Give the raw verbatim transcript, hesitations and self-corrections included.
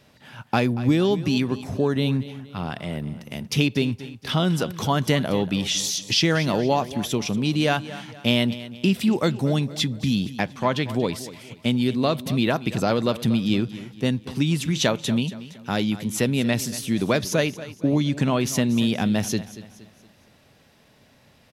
I will be recording uh, and, and taping tons of content. I will be sh- sharing a lot through social media. And if you are going to be at Project Voice and you'd love to meet up, because I would love to meet you, then please reach out to me. Uh, you can send me a message through the website, or you can always send me a message